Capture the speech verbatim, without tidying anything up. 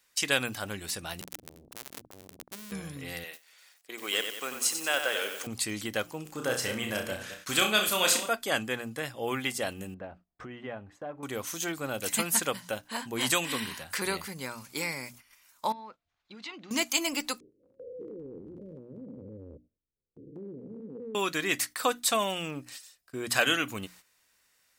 T라는 단어를 요새 많이 음. 예. 그리고 예쁜, 신나다, 열풍, 즐기다, 꿈꾸다, 재미나다. 부정감성어 십밖에 안 되는데 어울리지 않는다. 불량, 싸구려, 후줄근하다, 촌스럽다. 뭐 이 정도입니다. 그렇군요. 예. 예. 어, 요즘 눈에 띄는 게 또 들이 특허청 그 자료를 보니